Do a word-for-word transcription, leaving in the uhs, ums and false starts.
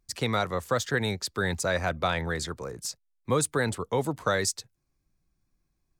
This came out of a frustrating experience I had buying razor blades. Most brands were overpriced,